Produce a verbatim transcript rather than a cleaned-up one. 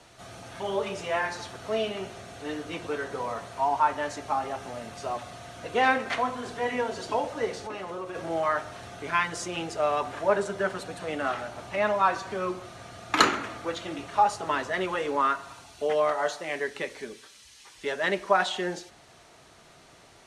full easy access for cleaning, and then the deep litter door, all high density polyethylene. So again, the point of this video is just hopefully explain a little bit more behind the scenes of what is the difference between a, a panelized coupe, which can be customized any way you want, or our standard kit coupe. If you have any questions,